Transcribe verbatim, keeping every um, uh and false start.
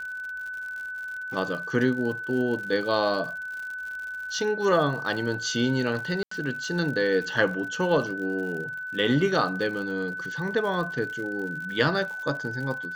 맞아. 그리고 또 내가 친구랑 아니면 지인이랑 테니스를 치는데 잘 못 쳐가지고 랠리가 안 되면은 그 상대방한테 좀 미안할 것 같은 생각도